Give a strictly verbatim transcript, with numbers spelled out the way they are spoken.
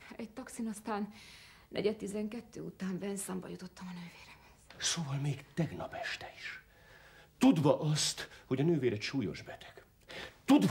Egy taxin, aztán negyed tizenkettő után Benszamba jutottam a nővéremhez. Szóval még tegnap este is. Tudva azt, hogy a nővéred súlyos beteg.